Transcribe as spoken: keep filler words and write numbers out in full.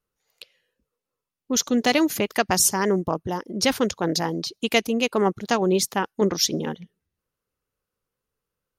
Us contaré un fet que passà en un poble, ja fa uns quants anys, i que tingué com a protagonista un rossinyol.